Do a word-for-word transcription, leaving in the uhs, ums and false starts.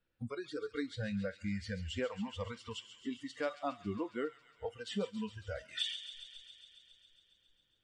conferencia de prensa en la que se anunciaron los arrestos, el fiscal Andrew Loger ofreció algunos detalles.